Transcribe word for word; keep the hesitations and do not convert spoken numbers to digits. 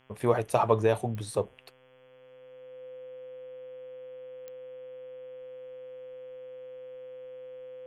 في واحد صاحبك زي اخوك بالظبط.